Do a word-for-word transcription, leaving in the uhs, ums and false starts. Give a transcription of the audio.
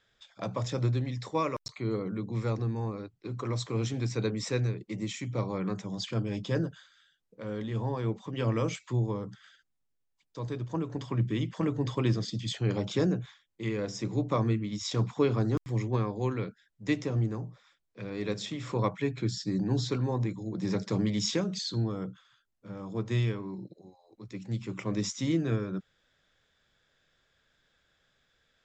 À partir de deux mille trois, lorsque le gouvernement, euh, que- lorsque le régime de Saddam Hussein est déchu par euh, l'intervention américaine, euh, l'Iran est aux premières loges pour euh, tenter de prendre le contrôle du pays, prendre le contrôle des institutions irakiennes, et euh, ces groupes armés miliciens pro-iraniens vont jouer un rôle déterminant. Euh, et là-dessus, il faut rappeler que c'est non seulement des groupes, des acteurs miliciens qui sont euh, euh, rodés aux, aux- aux techniques clandestines, euh,